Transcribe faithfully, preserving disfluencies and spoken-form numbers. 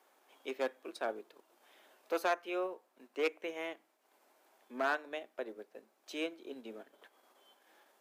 इफेक्टफुल साबित हो। तो साथियों देखते हैं मांग में परिवर्तन, चेंज इन डिमांड।